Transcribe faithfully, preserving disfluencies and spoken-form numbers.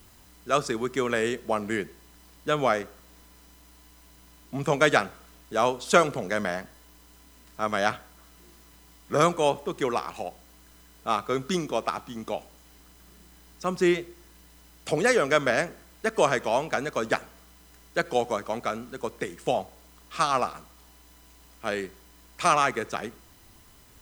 有時會叫你混亂，因為唔同嘅人有相同嘅名，係咪啊？兩個都叫拿鶴啊，究竟邊個打邊個？甚至同一樣嘅名，一個係講緊一個人，一個個係講緊一個地方。哈蘭係他拉嘅仔，